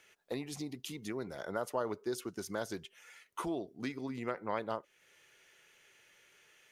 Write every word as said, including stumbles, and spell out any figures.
And you just need to keep doing that. And that's why with this, with this message, cool, legally you might, might not